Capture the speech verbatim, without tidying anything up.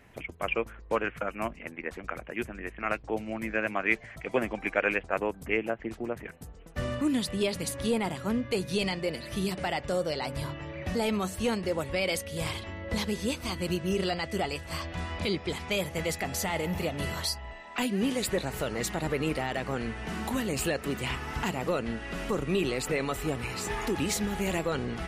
a su paso por el Fresno en dirección Calatayud, en dirección a la Comunidad de Madrid, que pueden complicar el estado de la circulación. Unos días de esquí en Aragón te llenan de energía para todo el año. La emoción de volver a esquiar, la belleza de vivir la naturaleza, el placer de descansar entre amigos. Hay miles de razones para venir a Aragón. ¿Cuál es la tuya? Aragón, por miles de emociones. Turismo de Aragón.